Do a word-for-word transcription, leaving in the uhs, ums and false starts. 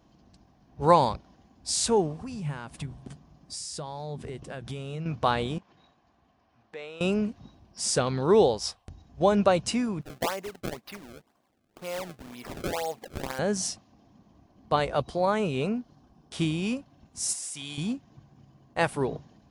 Wrong. So we have to solve it again by obeying some rules. one by two divided by two can be solved as by applying key C F rule.